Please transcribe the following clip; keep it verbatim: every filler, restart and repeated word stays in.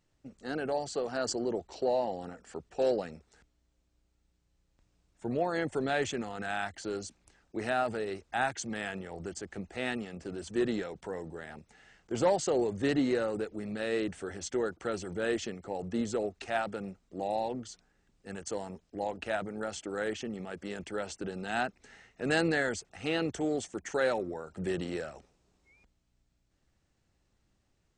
and it also has a little claw on it for pulling. For more information on axes, we have a axe manual that's a companion to this video program. There's also a video that we made for historic preservation called These Old Cabin Logs, and it's on log cabin restoration. You might be interested in that. And then there's Hand Tools for Trail Work video.